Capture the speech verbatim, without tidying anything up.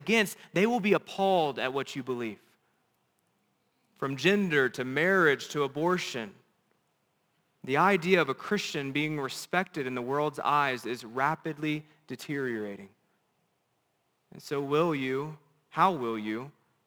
against, they will be appalled at what you believe. From gender to marriage to abortion, the idea of a Christian being respected in the world's eyes is rapidly deteriorating. And so will you, how will you